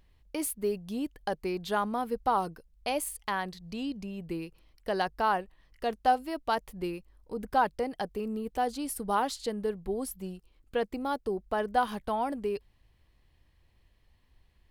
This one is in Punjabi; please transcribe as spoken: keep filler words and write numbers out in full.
ਇਸ ਦੇ ਗੀਤ ਅਤੇ ਡਰਾਮਾ ਵਿਭਾਗ ਐੱਸ ਐਂਡ ਡੀ ਡੀ ਦੇ ਕਲਾਕਾਰ ਕਰਤਵਯ ਪਥ ਦੇ ਉਦਘਾਟਨ ਅਤੇ ਨੇਤਾਜੀ ਸੁਭਾਸ਼ ਚੰਦਰ ਬੋਸ ਦੀ ਪ੍ਰਤਿਮਾ ਤੋਂ ਪਰਦਾ ਹਟਾਉਣ ਦੇ